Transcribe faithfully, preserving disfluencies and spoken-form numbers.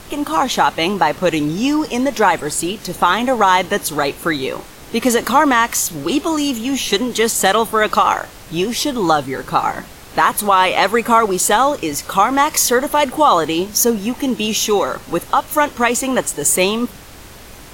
In car shopping by putting you in the driver's seat to find a ride that's right for you. Because at CarMax, we believe you shouldn't just settle for a car. You should love your car. That's why every car we sell is CarMax certified quality, so you can be sure, with upfront pricing that's the same